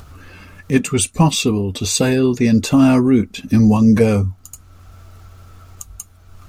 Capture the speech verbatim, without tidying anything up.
It was possible to sail the entire route in one go.